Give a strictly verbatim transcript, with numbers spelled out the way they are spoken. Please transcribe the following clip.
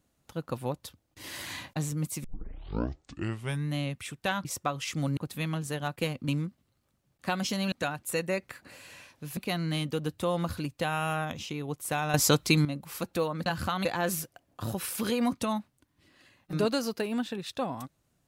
רכבות. אז מציבים אבן פשוטה, מספר שמונה, כותבים על זה רק מים. כמה שנים לתא צדק, וכן דודתו מחליטה שהיא רוצה לעשות עם גופתו, לאחר אז חופרים אותו. דודה זאת האימא של אשתו.